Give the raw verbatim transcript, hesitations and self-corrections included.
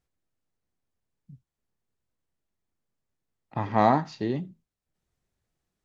Ajá, sí.